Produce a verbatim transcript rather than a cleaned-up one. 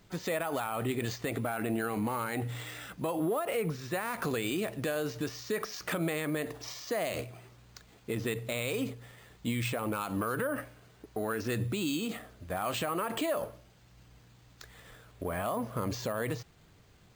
to say it out loud. You can just think about it in your own mind. But what exactly does the sixth commandment say? Is it A, you shall not murder? Or is it B, thou shalt not kill? Well, I'm sorry to say